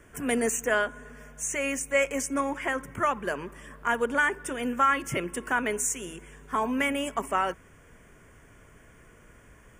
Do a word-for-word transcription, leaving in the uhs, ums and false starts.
Minister says there is no health problem. I would like to invite him to come and see how many of our